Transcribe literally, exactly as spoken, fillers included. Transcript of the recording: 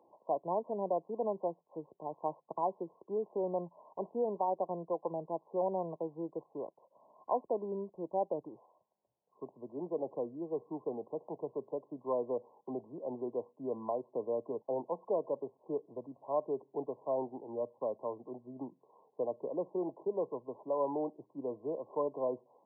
Seit neunzehnhundertsiebenundsechzig bei fast dreißig Spielfilmen und vielen weiteren Dokumentationen Regie geführt. Aus Berlin Peter Beddies. Schon zu Beginn seiner Karriere schuf er mit Hexenkessel, Taxi Driver und mit Wie ein wilder Stier Meisterwerke. Einen Oscar gab es für The Departed Unter Feinden im Jahr zweitausendsieben. Sein aktueller Film Killers of the Flower Moon ist wieder sehr erfolgreich